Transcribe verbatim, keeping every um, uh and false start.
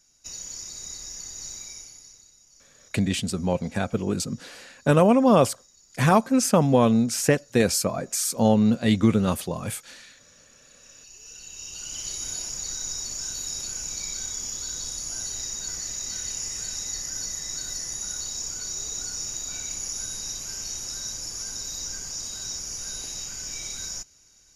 Conditions of modern capitalism. And I want to ask, how can someone set their sights on a good enough life?